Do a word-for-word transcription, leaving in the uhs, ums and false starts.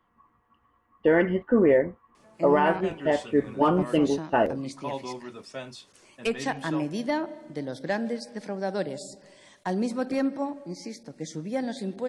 During his career, Arazi captured one single title. Hecha a medida de los grandes defraudadores. Al mismo tiempo, insisto, que subían los impuestos.